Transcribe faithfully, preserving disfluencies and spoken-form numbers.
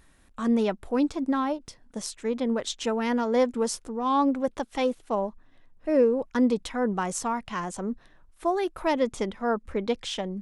On the appointed night, the street in which Joanna lived was thronged with the faithful, who, undeterred by sarcasm, fully credited her prediction.